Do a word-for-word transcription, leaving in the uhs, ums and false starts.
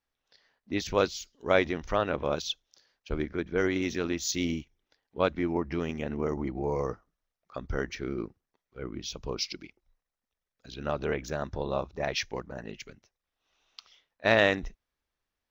This was right in front of us, so we could very easily see what we were doing and where we were compared to where we're supposed to be, as another example of dashboard management. And